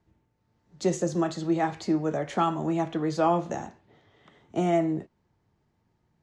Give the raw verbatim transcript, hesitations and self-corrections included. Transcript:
just as much as we have to with our trauma. We have to resolve that. And